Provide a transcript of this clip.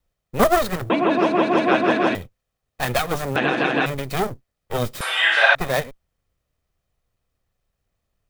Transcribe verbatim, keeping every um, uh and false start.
Nobody's going to beat me. And that was in nineteen ninety-two. It was two years after that.